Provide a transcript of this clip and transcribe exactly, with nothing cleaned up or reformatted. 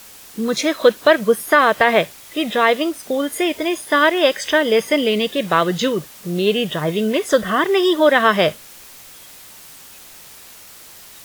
मुझे खुद पर गुस्सा आता है कि ड्राइविंग स्कूल से इतने सारे एक्स्ट्रा लेसन लेने के बावजूद मेरी ड्राइविंग में सुधार नहीं हो रहा है।